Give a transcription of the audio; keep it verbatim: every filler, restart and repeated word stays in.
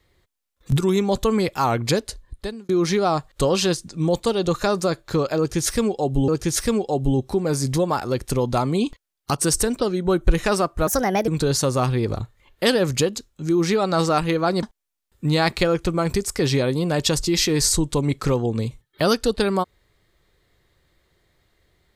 Druhým motorom je ArcJet. Ten využíva to, že v motore dochádza k elektrickému oblúku, elektrickému oblúku medzi dvoma elektródami a cez tento výboj prechádza pracovné médium, ktoré sa zahrieva. RFJet využíva na zahrievanie nejaké elektromagnetické žiarenie, najčastejšie sú to mikrovlny. Elektrotermál